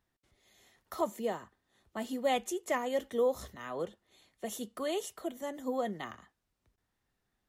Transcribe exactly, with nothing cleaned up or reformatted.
Cofia, mae hi wedi dau o'r gloch nawr, felly gwell cwrdda nhw yna.